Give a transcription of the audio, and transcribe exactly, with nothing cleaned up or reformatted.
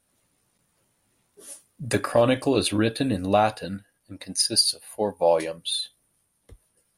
The chronicle is written in Latin and consists of four volumes.